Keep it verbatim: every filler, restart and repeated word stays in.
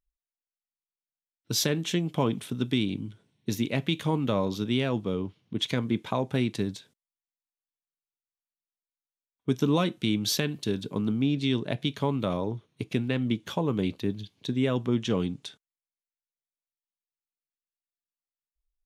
The centering point for the beam is the epicondyles of the elbow, which can be palpated. With the light beam centered on the medial epicondyle, it can then be collimated to the elbow joint.